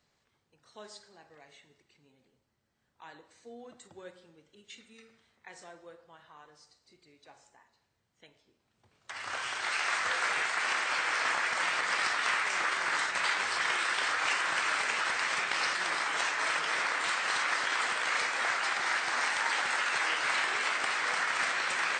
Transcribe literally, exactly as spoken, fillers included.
in close collaboration with the community. I look forward to working with each of you as I work my hardest to do just that. Thank you.